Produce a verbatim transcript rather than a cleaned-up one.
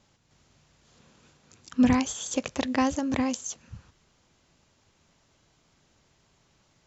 мразь сектор газа мразь